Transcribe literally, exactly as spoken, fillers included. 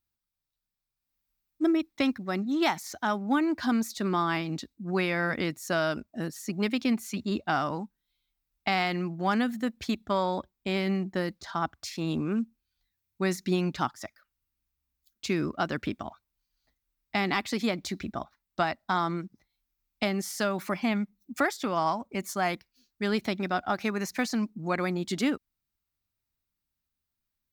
Let me think of one. Yes, uh, one comes to mind where it's a, a significant C E O, and one of the people in the top team was being toxic to other people. And actually, he had two people. But um, and so for him, first of all, it's like really thinking about, okay, with this person, what do I need to do?